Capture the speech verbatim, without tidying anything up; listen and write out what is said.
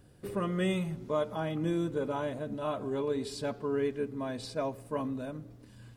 from me, but I knew that I had not really separated myself from them.